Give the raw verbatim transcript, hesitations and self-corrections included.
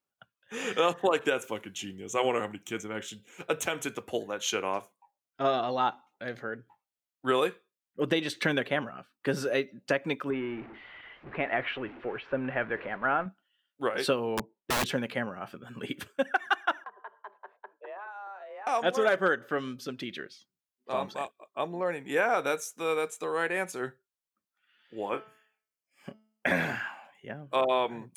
I'm like, that's fucking genius. I wonder how many kids have actually attempted to pull that shit off. Uh, a lot, I've heard. Really? Well, they just turn their camera off because technically you can't actually force them to have their camera on. Right. So they just turn the camera off and then leave. yeah, yeah. That's what I've heard from some teachers. Um, I'm, I'm learning. Yeah, that's the that's the right answer. What? yeah. Um.